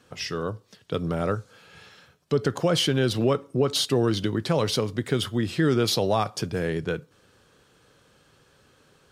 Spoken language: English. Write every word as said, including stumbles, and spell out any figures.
Sure, doesn't matter. But the question is, what what stories do we tell ourselves? Because we hear this a lot today, that